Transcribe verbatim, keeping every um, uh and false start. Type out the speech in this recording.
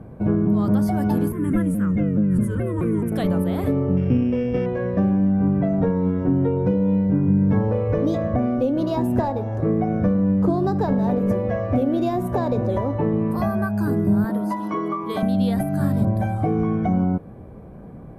私は霧雨マリさん、普通の魔法使いだぜ。に、レミリア・スカーレット。コーマ館の主、レミリア・スカーレットよ。コーマ館の主、レミリア・スカーレットよ。